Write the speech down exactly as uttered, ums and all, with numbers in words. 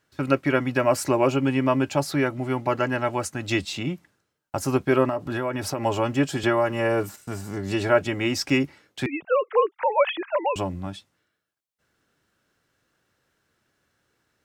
Pewna piramida Maslowa, że my nie mamy czasu, jak mówią badania, na własne dzieci, a co dopiero na działanie w samorządzie, czy działanie w, w gdzieś Radzie Miejskiej, czyli to, to, to właśnie samorządność.